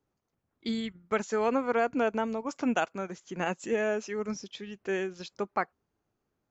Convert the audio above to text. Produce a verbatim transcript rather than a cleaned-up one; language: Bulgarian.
И Барселона вероятно е една много стандартна дестинация. Сигурно се чудите защо пак